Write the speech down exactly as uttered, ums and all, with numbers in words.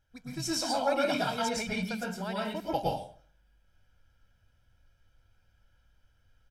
This is already the highest paid defensive line in football.